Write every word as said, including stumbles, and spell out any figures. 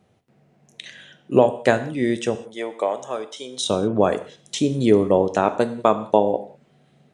落緊雨仲要趕去天水圍天耀路打乒乓波